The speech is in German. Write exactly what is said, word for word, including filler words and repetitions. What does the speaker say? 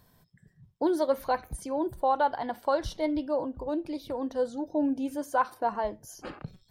Unsere Fraktion fordert eine vollständige und gründliche Untersuchung dieses Sachverhalts.